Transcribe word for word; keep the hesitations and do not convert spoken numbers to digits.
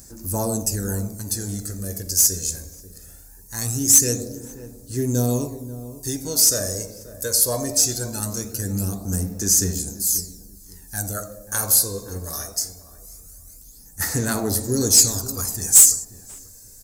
volunteering until you can make a decision. And he said, you know, people say that Swami Chidananda cannot make decisions. And they're absolutely right. And I was really shocked by this.